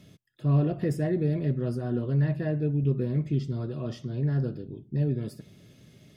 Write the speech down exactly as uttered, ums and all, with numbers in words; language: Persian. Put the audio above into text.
تا حالا پسری بهم ابراز علاقه نکرده بود و بهم پیشنهاد آشنایی نداده بود. نمیدونستم